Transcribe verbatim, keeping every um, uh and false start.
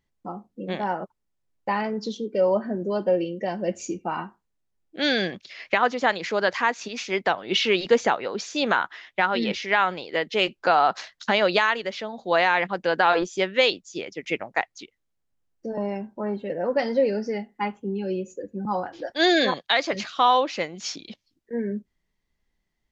好，明嗯。白了。答案就是给我很多的灵感和启发。嗯，然后就像你说的，它其实等于是一个小游戏嘛，然后也嗯，是让你的这个很有压力的生活呀，然后得到一些慰藉，就这种感觉。对，我也觉得，我感觉这个游戏还挺有意思的，挺好玩的。那嗯，而且超神奇。嗯。